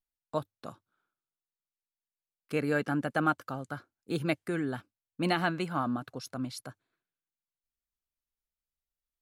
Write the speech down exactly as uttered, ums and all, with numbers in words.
Otto. Kirjoitan tätä matkalta. Ihme kyllä. Minähän vihaan matkustamista.